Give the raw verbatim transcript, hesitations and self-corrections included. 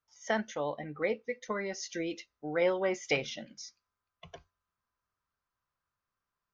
Central and Great Victoria Street railway stations.